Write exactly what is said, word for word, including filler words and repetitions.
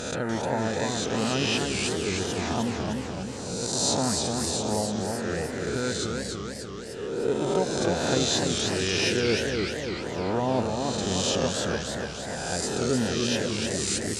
every time I experience um, science wrong. The doctor hastens his shirt rather to instruct as to the nature